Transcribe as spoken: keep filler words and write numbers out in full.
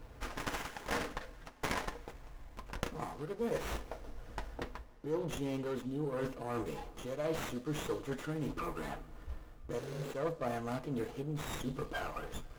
Oh, look at this. Bill Django's New Earth Army Jedi Super Soldier Training Program. Better yourself by unlocking your hidden superpowers.